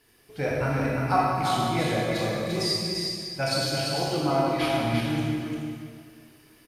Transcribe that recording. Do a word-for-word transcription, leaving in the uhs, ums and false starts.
Eine abisolierte ist, dass es sich automatisch anfühlt.